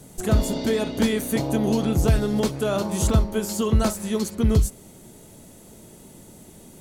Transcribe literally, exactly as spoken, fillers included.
Das ganze B A B fickt im Rudel seine Mutter. Die Schlampe ist so nass, die Jungs benutzen